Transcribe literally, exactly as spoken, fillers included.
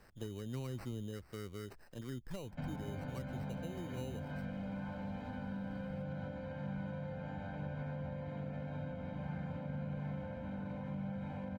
They were noisy in their fervor and repelled suitors much as the holy rollers.